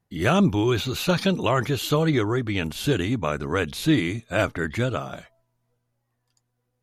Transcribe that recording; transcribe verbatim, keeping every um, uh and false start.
Yanbu is the second largest Saudi Arabian city by the Red Sea after Jeddah.